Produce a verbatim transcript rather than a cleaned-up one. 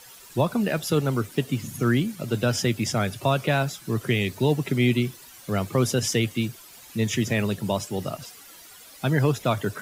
Welcome to episode number fifty-three of the Dust Safety Science Podcast. We're creating a global community around process safety and industries handling combustible dust. I'm your host, Doctor